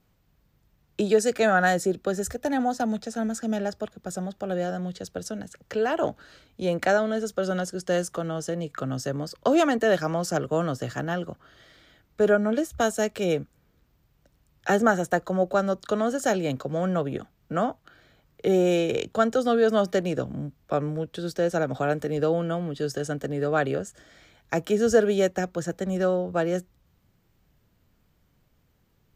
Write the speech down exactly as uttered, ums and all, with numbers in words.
Y yo sé que me van a decir, pues es que tenemos a muchas almas gemelas porque pasamos por la vida de muchas personas. Claro, y en cada una de esas personas que ustedes conocen y conocemos, obviamente dejamos algo, nos dejan algo. Pero ¿no les pasa que, es más, hasta como cuando conoces a alguien, como un novio, ¿no? Eh, ¿Cuántos novios no han tenido? Muchos de ustedes a lo mejor han tenido uno, muchos de ustedes han tenido varios. Aquí su servilleta pues ha tenido varias